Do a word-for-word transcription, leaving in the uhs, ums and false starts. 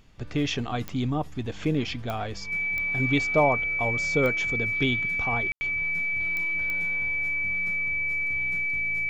competition I team up with the Finnish guys and we start our search for the big pike.